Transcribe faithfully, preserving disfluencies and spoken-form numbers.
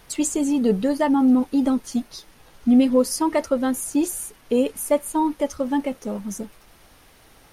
Je suis saisie de deux amendements identiques, numéros cent quatre-vingt-six et sept cent quatre-vingt-quatorze.